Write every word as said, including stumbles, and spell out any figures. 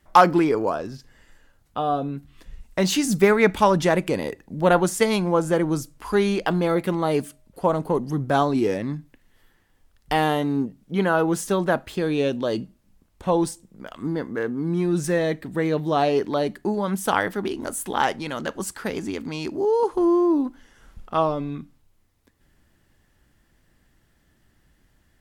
ugly it was. Um, and she's very apologetic in it. What I was saying was that it was pre-American Life, quote-unquote, rebellion. And, you know, it was still that period, like, post-music, Ray of Light, like, ooh, I'm sorry for being a slut. You know, that was crazy of me. Woohoo! Um,